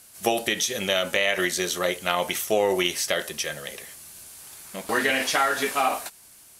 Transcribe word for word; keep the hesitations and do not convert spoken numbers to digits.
voltage in the batteries is right now before we start the generator. Okay. We're going to charge it up.